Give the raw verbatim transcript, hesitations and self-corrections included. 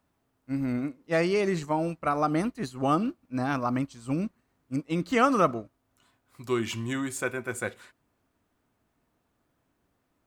Uhum. E aí eles vão pra Lamentis um, né? Lamentis um. Em, em que ano, Dabu? dois mil e setenta e sete.